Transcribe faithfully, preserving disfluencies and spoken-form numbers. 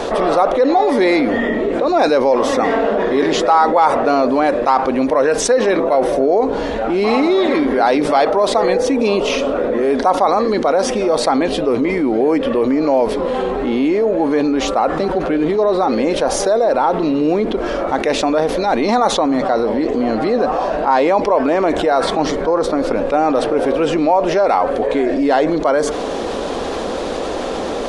Utilizado porque ele não veio, então não é devolução. Ele está aguardando uma etapa de um projeto, seja ele qual for, e aí vai para o orçamento seguinte. Ele está falando, me parece que orçamento de dois mil e oito, dois mil e nove, e o governo do estado tem cumprido rigorosamente, acelerado muito a questão da refinaria. Em relação à Minha Casa Minha Vida, aí é um problema que as construtoras estão enfrentando, as prefeituras de modo geral, porque, e aí me parece